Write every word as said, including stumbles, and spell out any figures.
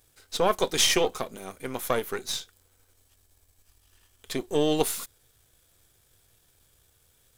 So I've got this shortcut now in my favourites to all the